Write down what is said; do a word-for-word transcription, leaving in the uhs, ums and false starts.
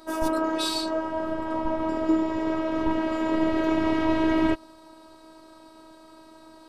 Of course.